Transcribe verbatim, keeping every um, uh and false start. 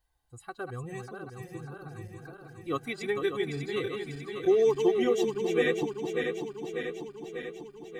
사자 명예훼손 이게 어떻게 진행되고 있는지 고 조비오 신부님의